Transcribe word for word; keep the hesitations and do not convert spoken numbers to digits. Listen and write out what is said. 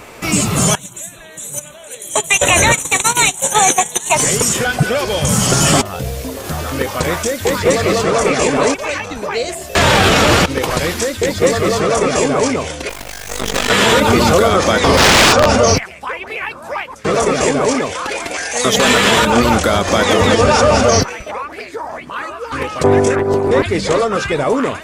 Un pescador llamaba al chico de taquilla. Me parece que solo había uno. Me parece que solo había uno. Que solo había uno. No suena nunca, Pato. Que solo nos queda uno.